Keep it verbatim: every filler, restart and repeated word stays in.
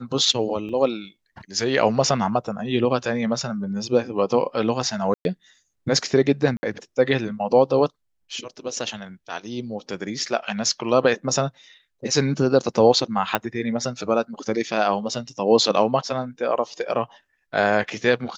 بص، هو اللغة الإنجليزية أو مثلا عامة أي لغة تانية مثلا بالنسبة لك تبقى تو- لغة ثانوية. ناس كتير جدا بقت بتتجه للموضوع دوت. مش شرط بس عشان التعليم والتدريس، لا، الناس كلها بقت مثلا بحيث ان انت تقدر تتواصل مع حد تاني مثلا في بلد مختلفة، او مثلا تتواصل او مثلا تعرف تقرا آه كتاب